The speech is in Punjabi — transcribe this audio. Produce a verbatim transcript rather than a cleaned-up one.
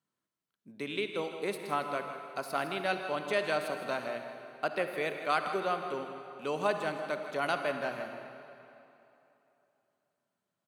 ਦਿੱਲੀ ਤੋਂ ਇਸ ਥਾਂ ਤੱਕ ਆਸਾਨੀ ਨਾਲ ਪਹੁੰਚਿਆ ਜਾ ਸਕਦਾ ਹੈ ਅਤੇ ਫਿਰ ਕਾਠਗੋਦਾਮ ਤੋਂ ਲੋਹਾਜੰਗ ਤੱਕ ਜਾਣਾ ਪੈਂਦਾ ਹੈ।